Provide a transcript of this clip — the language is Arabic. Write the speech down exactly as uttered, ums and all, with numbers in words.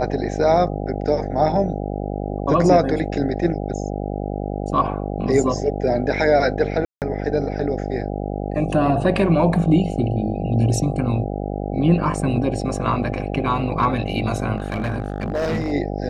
بتاعت الإذاعة بتقف معاهم، خلاص تطلع يبقى تقول الكلمتين بس. صح أيوه بالظبط. بالظبط، يعني دي حاجة، دي الحاجة الوحيدة اللي حلوة فيها. انت فاكر مواقف ليك في المدرسين كانوا مين احسن مدرس مثلا عندك؟ احكي لي عنه، اعمل ايه مثلا خلاك تبقى والله